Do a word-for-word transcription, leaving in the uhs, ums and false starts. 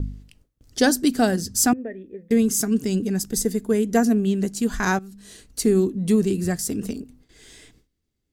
Just because somebody is doing something in a specific way doesn't mean that you have to do the exact same thing.